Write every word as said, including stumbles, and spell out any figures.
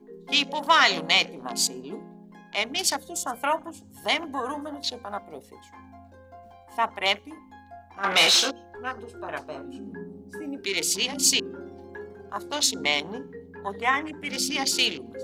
και υποβάλλουν αίτημα ασύλου, εμείς αυτούς τους ανθρώπους δεν μπορούμε να τους επαναπροωθήσουμε. Θα πρέπει αμέσως να τους παραπέμψουμε στην υπηρεσία ασύλου. Αυτό σημαίνει ότι αν η υπηρεσία ασύλου